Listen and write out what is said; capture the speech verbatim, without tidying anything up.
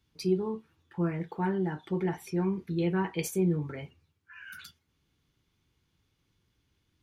Motivo por el cual la población lleva este nombre.